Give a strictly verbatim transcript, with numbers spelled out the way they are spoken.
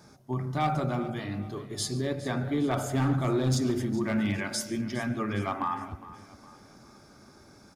portata dal vento, e sedette anch'ella a fianco all'esile figura nera, stringendole la mano.